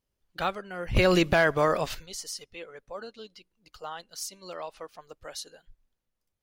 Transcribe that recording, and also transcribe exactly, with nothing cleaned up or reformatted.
Governor Haley Barbour of Mississippi reportedly de- declined a similar offer from the president.